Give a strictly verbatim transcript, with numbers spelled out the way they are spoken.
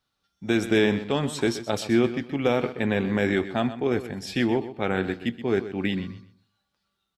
Desde entonces ha sido titular en el mediocampo defensivo para el equipo de Turín.